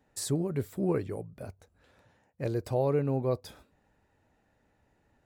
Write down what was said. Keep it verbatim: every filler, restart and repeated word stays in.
Så du får jobbet. Eller tar du något